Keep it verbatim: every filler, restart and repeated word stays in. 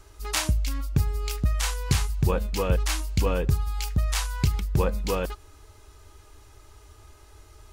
What, what, what, what, what?